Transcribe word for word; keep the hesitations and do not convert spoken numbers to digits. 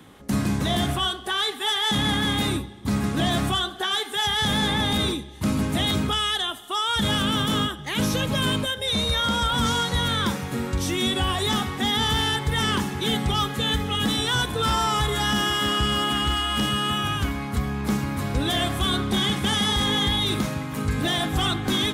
Levanta e vem, levanta e vem, vem para fora, é chegada a minha hora. Tirai a pedra e contemplai a glória. Levanta e vem, levanta e